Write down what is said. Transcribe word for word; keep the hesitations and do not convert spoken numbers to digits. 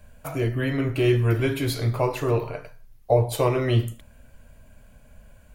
The agreement gave religious and cultural autonomy.